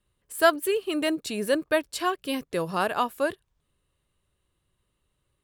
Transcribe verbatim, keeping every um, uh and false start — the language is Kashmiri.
سبزی ہِنٛدٮ۪ن چیٖزن پٮ۪ٹھ چھا کینٛہہ تہٚوہار آفر؟